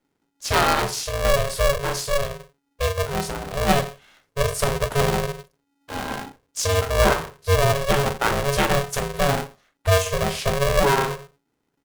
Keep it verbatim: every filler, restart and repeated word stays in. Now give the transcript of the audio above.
加薪来说，那是必不可少，因为你总不可能呃几乎啊一模一样的把人家的整个培训的收入啊